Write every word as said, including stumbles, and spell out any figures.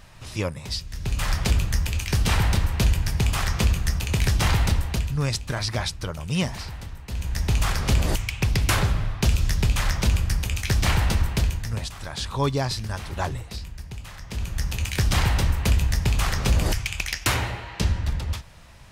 Nuestras gastronomías. Nuestras joyas naturales.